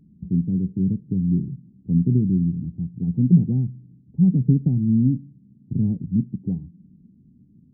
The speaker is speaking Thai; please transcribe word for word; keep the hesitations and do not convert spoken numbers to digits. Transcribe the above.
สนใจจะซื้อรถยนต์อยู่ผมก็ดูดูอยู่นะครับหลายคนก็บอกว่าถ้าจะซื้อตอนนี้รออีกนิดดีกว่า